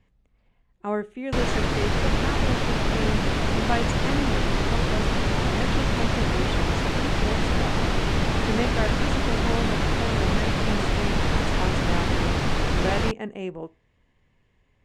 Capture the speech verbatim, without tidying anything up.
Our fearless and faithful capital campaign invites anyone to help us with financial contributions towards God to make our physical home at the corner of nineteenth Street and Wisconsin Avenue ready and able